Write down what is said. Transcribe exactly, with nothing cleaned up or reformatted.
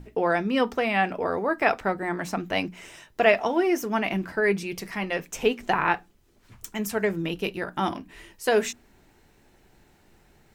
or a meal plan or a workout program or something. But I always want to encourage you to kind of take that and sort of make it your own. So